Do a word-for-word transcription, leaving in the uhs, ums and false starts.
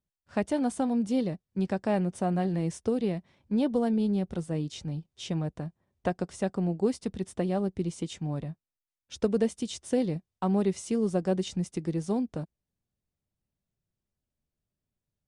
Хотя на самом деле никакая национальная история не была менее прозаичной, чем это, так как всякому гостю предстояло пересечь море. Чтобы достичь цели, а море в силу загадочности горизонта